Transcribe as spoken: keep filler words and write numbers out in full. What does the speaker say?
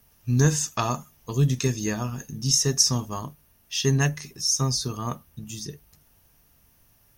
neuf A rue du Caviar, dix-sept, cent vingt, Chenac-Saint-Seurin-d'Uzès